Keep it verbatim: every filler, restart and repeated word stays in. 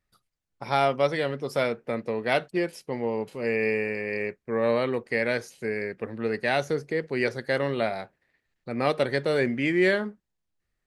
Ajá, básicamente, o sea, tanto gadgets como eh, probaba lo que era, este, por ejemplo, de que haces que, pues ya sacaron la, la nueva tarjeta de Nvidia